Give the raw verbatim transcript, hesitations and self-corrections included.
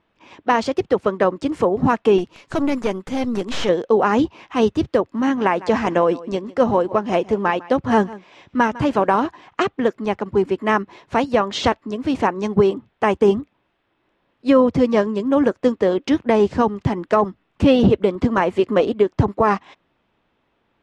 Bà sẽ tiếp tục vận động chính phủ Hoa Kỳ không nên dành thêm những sự ưu ái hay tiếp tục mang lại cho Hà Nội những cơ hội quan hệ thương mại tốt hơn, mà thay vào đó áp lực nhà cầm quyền Việt Nam phải dọn sạch những vi phạm nhân quyền, tai tiếng. Dù thừa nhận những nỗ lực tương tự trước đây không thành công khi Hiệp định Thương mại Việt-Mỹ được thông qua,